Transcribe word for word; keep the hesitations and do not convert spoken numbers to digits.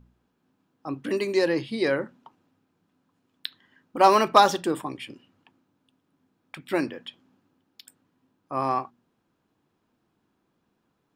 I'm printing the array here, but I want to pass it to a function to print it. Uh,